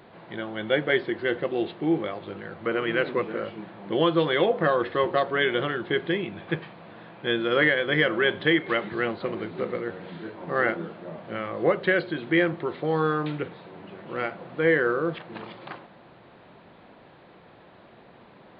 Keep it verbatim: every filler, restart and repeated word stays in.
You know, and they basically got a couple of little spool valves in there. But I mean, that's what the the ones on the old Power Stroke operated one hundred fifteen, and uh, they got they had red tape wrapped around some of the stuff out there. All right, uh, what test is being performed right there?